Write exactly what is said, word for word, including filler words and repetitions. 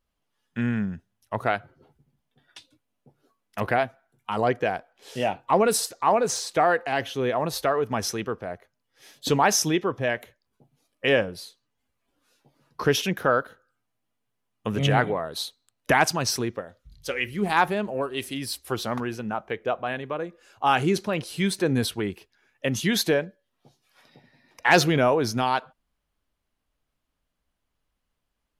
Mm, okay. Okay. I like that. Yeah. I want to, I want to start actually, I want to start with my sleeper pick. So my sleeper pick is Christian Kirk of the mm. Jaguars. That's my sleeper. So if you have him, or if he's for some reason not picked up by anybody, uh, he's playing Houston this week. And Houston, as we know, is not